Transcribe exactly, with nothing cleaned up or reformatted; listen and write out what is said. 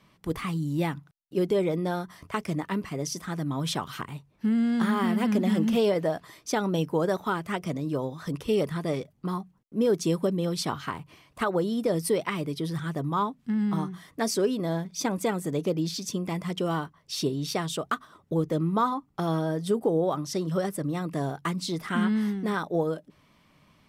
不太一样。有的人呢，他可能安排的是他的毛小孩，嗯啊，他可能很 care 的，像美国的话，他可能有很 care 他的猫，没有结婚，没有小孩，他唯一的最爱的就是他的猫，嗯啊，那所以呢，像这样子的一个离世清单，他就要写一下说啊，我的猫，呃，如果我往生以后要怎么样的安置它，嗯、那我